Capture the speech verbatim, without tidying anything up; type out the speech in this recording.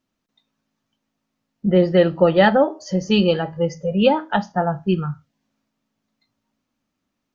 Desde el collado se sigue la crestería hasta la cima.